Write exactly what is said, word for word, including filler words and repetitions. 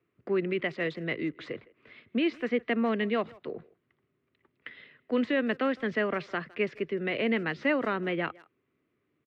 kuin mitä söisimme yksin. Mistä sitten moinen johtuu? Kun syömme toisten seurassa, keskitymme enemmän seuraamme ja